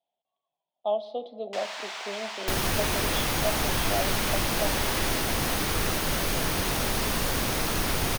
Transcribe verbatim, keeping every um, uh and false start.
Also to the west is Green Bay, but which of the tribes of Seth?